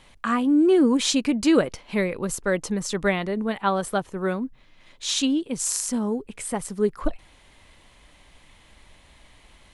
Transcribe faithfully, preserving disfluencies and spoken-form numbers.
"I knew she could do it," Harriet whispered to Mister Brandon when Alice left the room. "She is so excessively quick."